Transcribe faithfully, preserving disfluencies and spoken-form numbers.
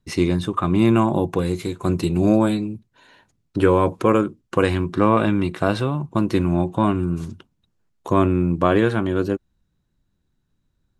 siguen su camino o puede que continúen. Yo, por, por ejemplo, en mi caso, continúo con, con varios amigos del